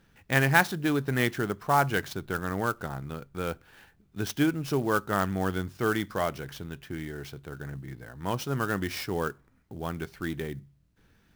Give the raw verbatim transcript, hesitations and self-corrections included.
And it has to do with the nature of the projects that they're going to work on. The, the, the students will work on more than thirty projects in the two years that they're going to be there. Most of them are going to be short, one to three day